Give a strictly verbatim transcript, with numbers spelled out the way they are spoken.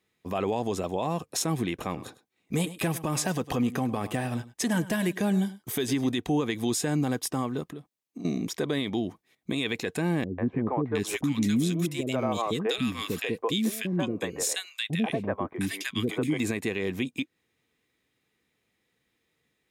valoir vos avoirs sans vous les prendre. Mais quand vous pensez à votre premier compte bancaire, tu sais, dans le temps à l'école, là, vous faisiez vos dépôts avec vos scènes dans la petite enveloppe. Là. Hum, c'était bien beau. Mais avec le temps, ce compte-là vous a coûté des milliers de dollars en frais. Puis vous faites une bonne scène d'intérêt avec la banque. Vous avez des intérêts élevés et